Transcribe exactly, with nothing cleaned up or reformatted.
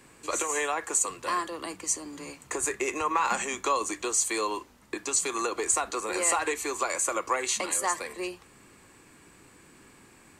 But I don't really like a Sunday. I don't like a Sunday. Because it, it, no matter who goes, it does feel it does feel a little bit sad, doesn't it? Yeah. And Saturday feels like a celebration, exactly. I always think.